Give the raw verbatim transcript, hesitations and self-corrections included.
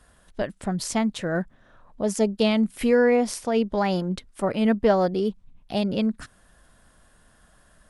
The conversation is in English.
but from censure, was again furiously blamed for inability and incompetence